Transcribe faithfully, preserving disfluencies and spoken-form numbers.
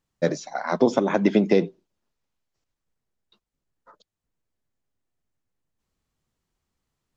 فارس هتوصل لحد فين تاني؟